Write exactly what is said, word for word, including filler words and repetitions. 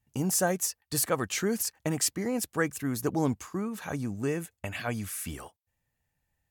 insights, discover truths, and experience breakthroughs that will improve how you live and how you feel.